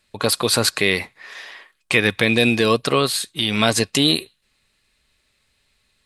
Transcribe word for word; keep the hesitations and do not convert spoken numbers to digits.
pocas cosas que, que dependen de otros y más de ti,